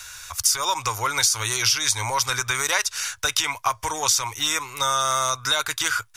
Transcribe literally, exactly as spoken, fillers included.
в целом довольны своей жизнью. Можно ли доверять таким опросам и э, для каких